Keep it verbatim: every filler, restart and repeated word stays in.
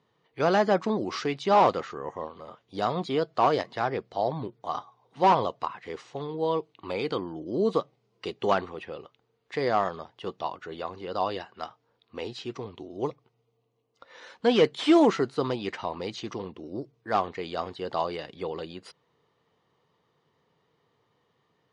原来在中午睡觉的时候呢，杨洁导演家这保姆啊，忘了把这蜂窝煤的炉子给端出去了，这样呢就导致杨洁导演呢煤气中毒了。那也就是这么一场煤气中毒，让这杨洁导演有了一次